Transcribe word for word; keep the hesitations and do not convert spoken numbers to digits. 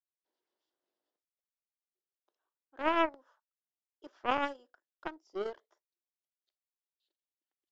рауф и фаик концерт